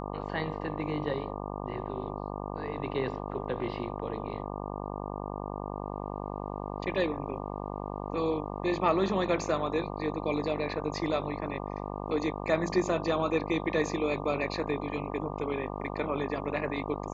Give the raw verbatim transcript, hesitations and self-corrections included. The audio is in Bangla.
সায়েন্সের দিকেই যাই, যেহেতু এদিকে স্কোপটা বেশি পরে গিয়ে। সেটাই বন্ধু, তো বেশ ভালোই সময় কাটছে আমাদের, যেহেতু কলেজে আমরা একসাথে ছিলাম ওইখানে। ওই যে কেমিস্ট্রি স্যার যে আমাদেরকে পিটাইছিল একবার একসাথে দুজনকে ধরতে পেরে পরীক্ষার হলে, যে আমরা দেখা দেখি করতেছি